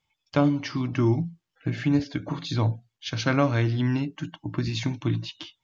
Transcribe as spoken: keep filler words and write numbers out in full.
Tan Choo-doo, le funeste courtisan, cherche alors à éliminer toute opposition politique.